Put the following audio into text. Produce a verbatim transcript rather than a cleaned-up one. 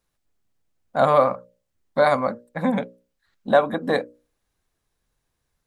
اه، فاهمك. لا بجد.